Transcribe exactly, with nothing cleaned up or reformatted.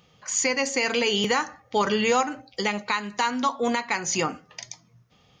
C de ser leída por Leon cantando una canción.